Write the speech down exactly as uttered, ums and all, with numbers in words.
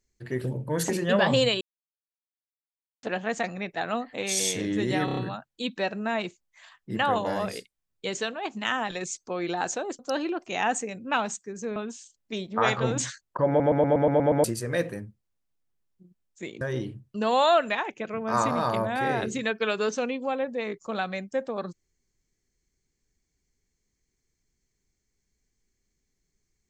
¿Qué- ¿Cómo, cómo es que se llama? Imagine, pero es re sangrienta, ¿no? Eh, se Sí, llama Hyper Knife. Hyper No, y Nice. eso no es nada, el spoilazo es todo y lo que hacen. No, es que son unos Ah, pilluelos. ¿cómo, cómo, si se meten Sí. ahí? No, nada, que romance ni que Ah, ok. nada, sino que los dos son iguales de con la mente torcida.